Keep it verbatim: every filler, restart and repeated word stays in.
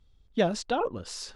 Yes, doubtless.